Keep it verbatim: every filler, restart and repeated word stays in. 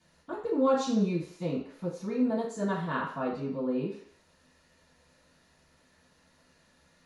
I've been watching you think for three minutes and a half, I do believe.